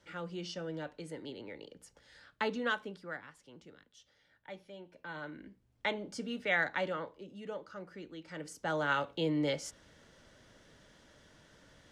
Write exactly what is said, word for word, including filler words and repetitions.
how he is showing up isn't meeting your needs. I do not think you are asking too much. I think, um, and to be fair, I don't, you don't concretely kind of spell out in this